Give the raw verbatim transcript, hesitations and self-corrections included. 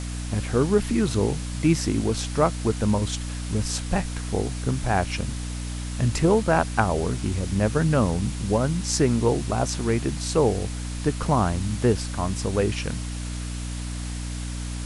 At her refusal, Disi was struck with the most respectful compassion. Until that hour he had never known one single lacerated soul decline this consolation.